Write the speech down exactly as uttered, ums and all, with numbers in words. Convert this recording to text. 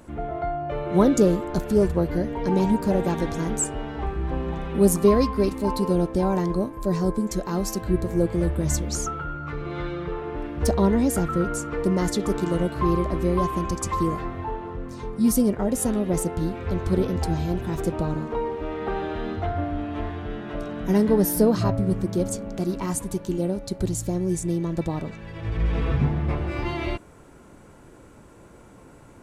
One day, a field worker, a man who cut agave plants, was very grateful to Doroteo Arango for helping to oust a group of local aggressors. To honor his efforts, the master tequilero created a very authentic tequila, using an artisanal recipe and put it into a handcrafted bottle. Arango was so happy with the gift that he asked the tequilero to put his family's name on the bottle.